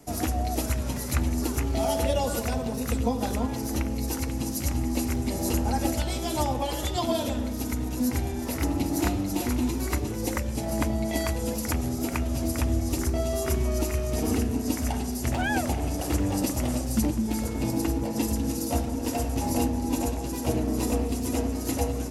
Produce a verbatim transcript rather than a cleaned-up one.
Ahora quiero sacar un poquito de conga, ¿no? Para que el niño no, para que el niño huele.